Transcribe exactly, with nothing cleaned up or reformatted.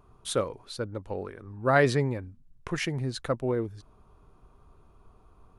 So, said Napoleon, rising and pushing his cup away with his